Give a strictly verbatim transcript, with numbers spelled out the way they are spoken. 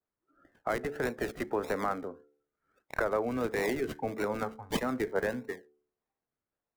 Hay diferentes tipos de mando. Cada uno de ellos cumple una función diferente.